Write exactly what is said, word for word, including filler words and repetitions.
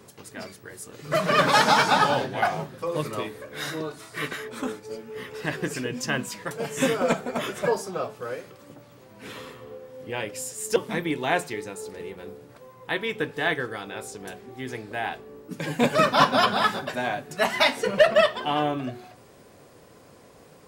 Scouts bracelet. Oh wow! Close enough. That was an intense roll. It's, uh, it's close enough, right? Yikes! Still, I beat last year's estimate even. I beat the dagger run estimate using that. that. That. um.